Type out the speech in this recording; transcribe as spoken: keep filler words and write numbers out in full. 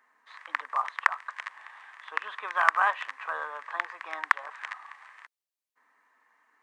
into Boss Jock. So just give that a bash and try the things again, Jeff.